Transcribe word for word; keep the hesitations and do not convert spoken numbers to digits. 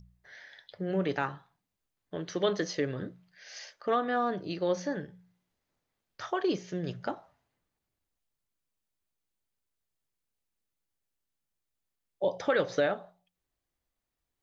동물이다. 그럼 두 번째 질문. 그러면 이것은 털이 있습니까? 어, 털이 없어요?